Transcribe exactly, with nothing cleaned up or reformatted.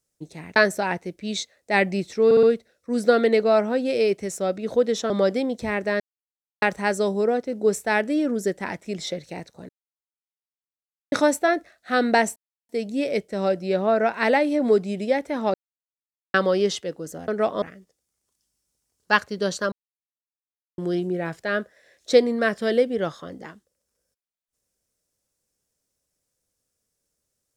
می‌کرد. چند ساعت پیش در دیترویت روزنامه‌نگارهای اعتصابی خودشان آماده می‌کردند در تظاهرات گسترده روز تعطیل شرکت کنند. می‌خواستند همبستگی اتحادیه‌ها را علیه مدیریت حاکم نمایش بگذارند را آمدند. وقتی داشتم موری می‌رفتم چنین مطالبی را خواندم.